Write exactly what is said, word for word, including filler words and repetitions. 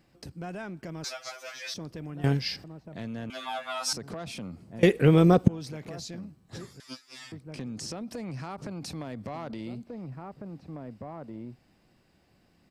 Madame commence son témoignage. And then asks the question. Et le maman pose la question. Can something happen to my body? Something happen to my body